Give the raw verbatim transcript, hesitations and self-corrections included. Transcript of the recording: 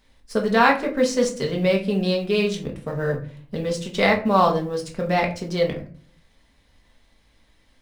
So the doctor persisted in making the engagement for her, and Mister Jack Maldon was to come back to dinner.